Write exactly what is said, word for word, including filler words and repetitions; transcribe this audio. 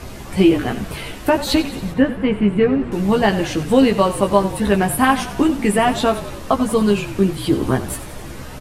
Was schickt diese Decision vom holländischen Volleyballverband für eine Message und Gesellschaft, aber besonders und die Jugend?